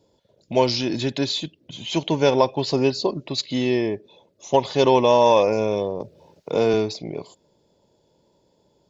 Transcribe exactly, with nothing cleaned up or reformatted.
Moi, j'ai- j'étais su- surtout vers la Costa del Sol, tout ce qui est Fuengirola, euh, euh,